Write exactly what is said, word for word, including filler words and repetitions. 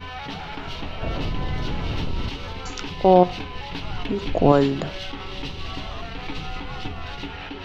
О, прикольно.